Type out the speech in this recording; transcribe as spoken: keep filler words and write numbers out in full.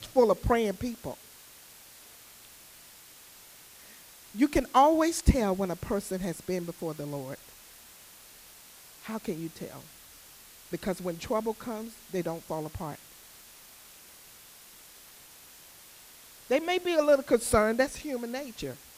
full of praying people. You can always tell when a person has been before the Lord. How can you tell? Because when trouble comes, they don't fall apart. They may be a little concerned. That's human nature.